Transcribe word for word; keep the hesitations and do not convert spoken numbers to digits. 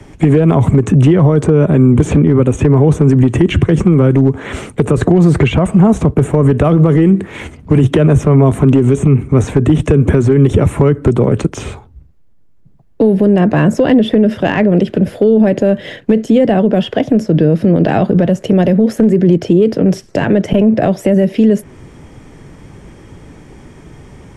Wir werden auch mit dir heute ein bisschen über das Thema Hochsensibilität sprechen, weil du etwas Großes geschaffen hast. Doch bevor wir darüber reden, würde ich gerne erstmal mal von dir wissen, was für dich denn persönlich Erfolg bedeutet. Oh, wunderbar. So eine schöne Frage und ich bin froh, heute mit dir darüber sprechen zu dürfen und auch über das Thema der Hochsensibilität und damit hängt auch sehr, sehr vieles